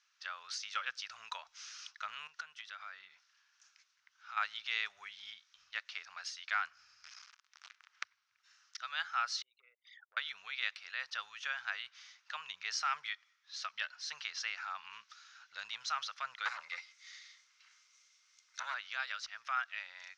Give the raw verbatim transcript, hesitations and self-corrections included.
就視作一致通過。咁跟住就係下議嘅會議日期同埋時間。咁樣下次嘅委員會嘅日期呢，就會將喺今年嘅三月十日星期四下午兩點三十分舉行嘅。咁啊，而家有請翻誒